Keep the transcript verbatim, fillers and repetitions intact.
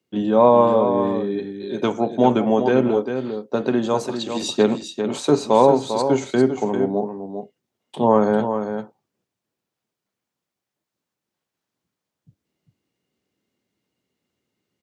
l'I A et, et développement de modèles d'intelligence artificielle. C'est ça, c'est ce que je fais pour le moment. Ouais, ouais.